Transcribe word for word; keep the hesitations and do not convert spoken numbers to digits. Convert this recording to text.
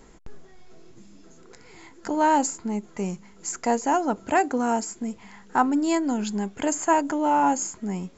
классный ты сказала про гласный а мне нужно про согласный